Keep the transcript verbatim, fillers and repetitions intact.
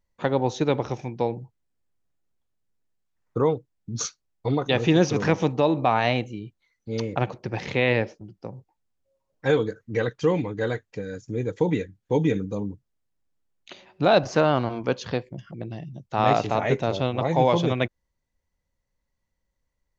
حاجة بسيطة بخاف من الضلمة. رو. امك يعني في قالت لك ناس رو. بتخاف من الضلمة عادي. مم. أنا كنت بخاف من الضلمة. ايوه، جا- جالك تروما، جالك آه، اسمه ايه ده، فوبيا فوبيا من الضلمه. لا بس أنا أنا ما بقتش خايف من- منها يعني تع- ماشي تعديتها عشان ساعتها، أنا ما عادي قوي عشان فوبيا. أنا